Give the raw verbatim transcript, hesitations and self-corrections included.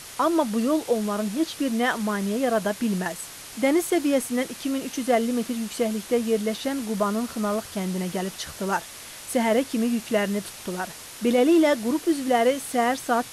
Amma bu yol onların heç birinə maneə yarada bilməz. Dəniz səviyyəsindən iki min üç yüz əlli metr yüksəklikdə yerləşən Qubanın Xınalıq kəndinə gəlib çıxdılar. Səhərə kimi yüklərini tutdular. Beləliklə, qrup üzvləri səhər saat